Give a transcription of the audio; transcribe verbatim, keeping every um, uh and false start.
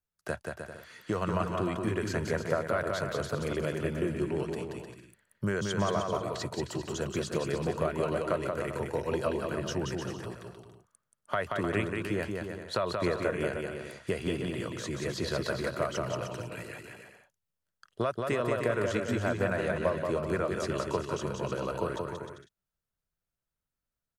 johon mahtui yhdeksän kertaa kahdeksantoista millimetrin lyijyluoti. Myös Malakoviksi kutsuttu sen pistoolin mukaan, jolle kaliberikoko oli alun suunniteltu. Haihtui rikkiä, salpietaria ja hiilidioksidia sisältäviä kaasumalastuneja. Lattialla kärsi yhä Venäjän valtion virallisilla kotkosymboleilla korikoista.